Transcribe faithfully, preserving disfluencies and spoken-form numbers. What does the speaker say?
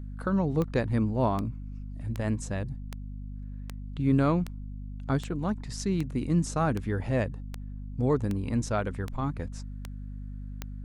Colonel looked at him long, and then said, "Do you know, I should like to see the inside of your head more than the inside of your pockets."